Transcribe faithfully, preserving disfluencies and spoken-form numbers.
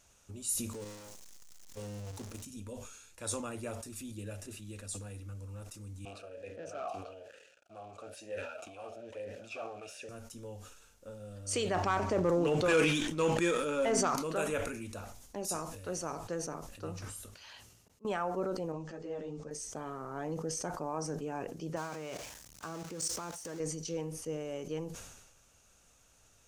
agonistico competitivo, casomai gli altri figli e le altre figlie casomai rimangono un attimo indietro, esatto. non considerati o comunque diciamo messi un attimo uh, sì da parte brutto, non, priori, non, più, uh, esatto. non dati a priorità, esatto eh, esatto esatto giusto. Mi auguro di non cadere in questa in questa cosa di, di dare ampio spazio alle esigenze di